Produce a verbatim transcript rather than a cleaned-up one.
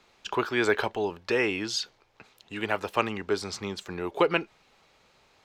As quickly as a couple of days, you can have the funding your business needs for new equipment,